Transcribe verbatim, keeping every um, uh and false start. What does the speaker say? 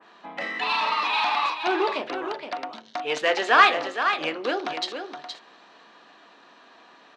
Oh, look, everyone, oh, look, everyone. Here's their designer, designer Ian Wilmot. Ian Wilmot.